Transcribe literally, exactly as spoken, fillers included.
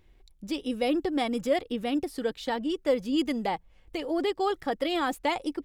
जे event manager event सुरक्षा गी तरजीह् दिंदा ऐ ते ओह्दे कोल खतरें आस्तै इक